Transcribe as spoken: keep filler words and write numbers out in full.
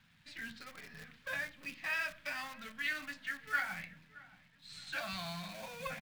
Mister So, in fact, we have found the real Mister Fry. So...